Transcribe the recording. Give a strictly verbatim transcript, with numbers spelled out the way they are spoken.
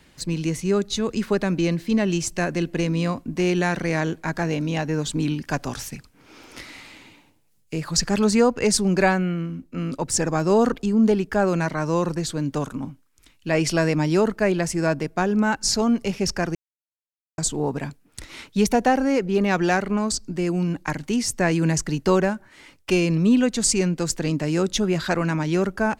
dos mil dieciocho y fue también finalista del premio de la Real Academia de dos mil catorce. Eh, José Carlos Llop es un gran mm, observador y un delicado narrador de su entorno. La isla de Mallorca y la ciudad de Palma son ejes cardinales de su obra. Y esta tarde viene a hablarnos de un artista y una escritora que en mil ochocientos treinta y ocho viajaron a Mallorca